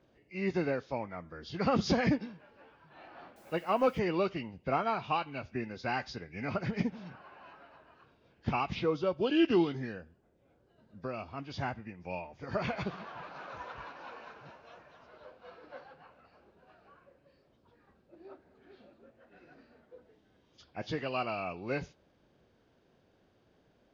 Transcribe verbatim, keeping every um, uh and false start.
either their phone numbers. You know what I'm saying? Like, I'm okay looking, but I'm not hot enough to be in this accident. You know what I mean? Cop shows up. What are you doing here? Bruh, I'm just happy to be involved. I take a lot of Lyft.